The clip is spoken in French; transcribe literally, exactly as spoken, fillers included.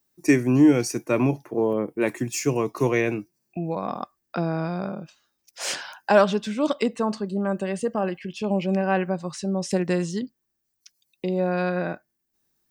T'es venu, heu, cet amour pour, heu, la culture, heu, coréenne? Waouh, heu, alors j'ai toujours été entre guillemets «intéressée» par les cultures en général, pas forcément celles d'Asie et heu